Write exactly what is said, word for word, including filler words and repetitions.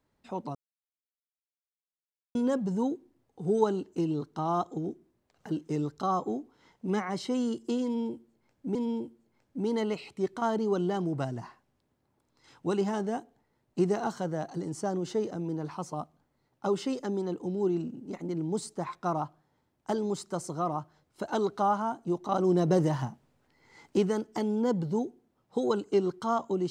حطب. النبذ هو الإلقاء الإلقاء مع شيء من من الاحتقار واللامبالاة. ولهذا إذا أخذ الإنسان شيئا من الحصى أو شيئا من الأمور يعني المستحقرة المستصغرة فألقاها يقال نبذها. إذن النبذ هو الإلقاء